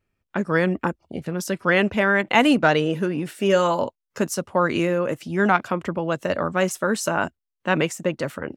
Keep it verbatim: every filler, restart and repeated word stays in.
a grand, I'm going to say grandparent, anybody who you feel could support you if you're not comfortable with it, or vice versa, that makes a big difference.